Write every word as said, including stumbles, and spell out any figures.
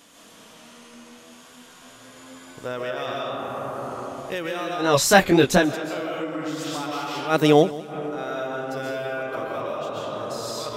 There we are. Here we are in our second attempt at Rouge Splash Ravillon.